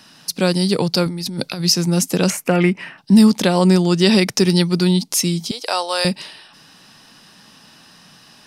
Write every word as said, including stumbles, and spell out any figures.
Správne ide o to, aby, my sme, aby sa z nás teraz stali neutrálni ľudia, hej, ktorí nebudú nič cítiť, ale